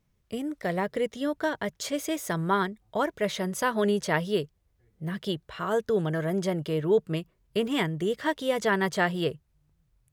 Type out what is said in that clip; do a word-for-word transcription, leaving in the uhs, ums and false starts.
इन कलाकृतियों का अच्छे से सम्मान और प्रशंसा होनी चाहिए, न कि फालतू मनोरंजन के रूप में इन्हें अनदेखा किया जाना चाहिए।